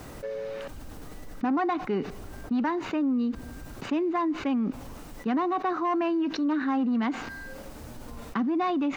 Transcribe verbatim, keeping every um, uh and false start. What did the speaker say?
まもなくにばん線に仙山線山形方面行きが入ります。危ないです